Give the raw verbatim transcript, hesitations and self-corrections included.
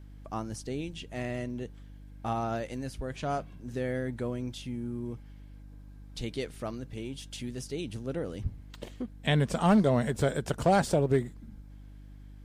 on the stage, and uh, in this workshop, they're going to take it from the page to the stage, literally. And it's ongoing. It's a it's a class that'll be